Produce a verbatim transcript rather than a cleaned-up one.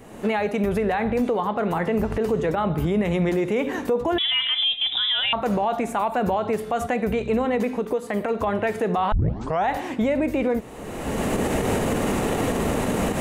आई थी New Zealand team, तो वहां पर मार्टिन गप्टिल को जगह भी नहीं मिली थी। तो कुल यहाँ पर बहुत ही साफ है, बहुत ही स्पष्ट है, क्योंकि इन्होंने भी खुद को सेंट्रल कॉन्ट्रैक्ट से बाहर, ये भी टी ट्वेंटी